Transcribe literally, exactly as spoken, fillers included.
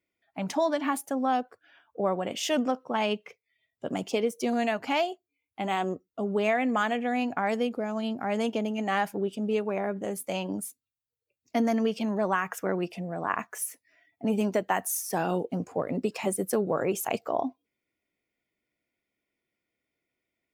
I'm told it has to look or what it should look like, but my kid is doing okay. And I'm aware and monitoring, are they growing? Are they getting enough? We can be aware of those things. And then we can relax where we can relax. And I think that that's so important because it's a worry cycle.